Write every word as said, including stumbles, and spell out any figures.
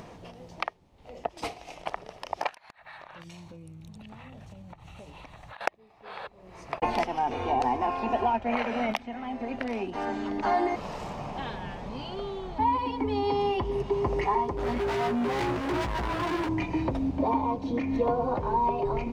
Check them out again. I know. Keep it locked right here to win. Channel nine three three. Hey, me. I keep your eye on